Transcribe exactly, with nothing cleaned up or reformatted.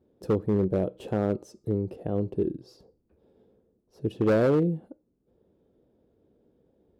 talking about chance encounters. So today